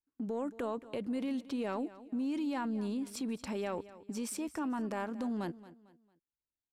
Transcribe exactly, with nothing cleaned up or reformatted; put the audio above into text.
Board of एडमिरल्टियाव मिर यामनि सिबिथायाव जिसे कामान्डार दंमोन।